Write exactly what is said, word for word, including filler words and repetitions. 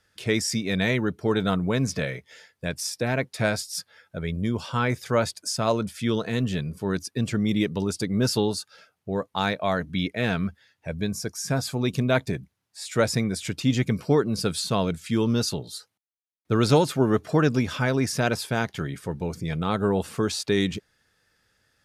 K C N A reported on Wednesday that static tests of a new high-thrust solid-fuel engine for its intermediate ballistic missiles, or I R B M, have been successfully conducted, stressing the strategic importance of solid-fuel missiles. The results were reportedly highly satisfactory for both the inaugural first stage